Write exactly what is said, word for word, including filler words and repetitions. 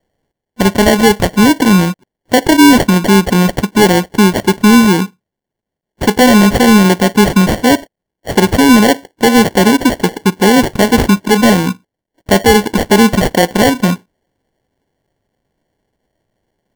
Рекордсмен метрами, совместной деятельности первой в Киевской книги, читая начальный летописный свет, встречаем ряд полуисторических и полусказочных преданий, в которых историческая правда